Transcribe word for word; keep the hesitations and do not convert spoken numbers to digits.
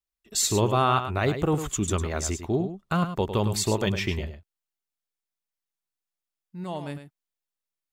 Slová najprv v cudzom jazyku a potom v slovenčine. Nome.